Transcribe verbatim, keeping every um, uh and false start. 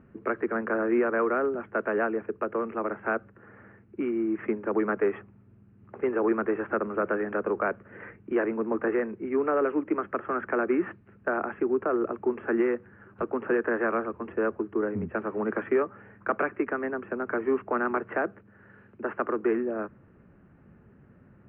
Pràcticament cada dia veure'l, ha estat allà, li ha fet petons, l'ha abraçat i fins avui mateix. Fins avui mateix ha estat amb nosaltres i ens ha trucat. I ha vingut molta gent. I una de les últimes persones que l'ha vist eh, ha sigut el, el conseller el conseller Tresserras, el conseller de Cultura i Mitjans de Comunicació, que pràcticament em sembla que just quan ha marxat d'estar a prop d'ell... Eh,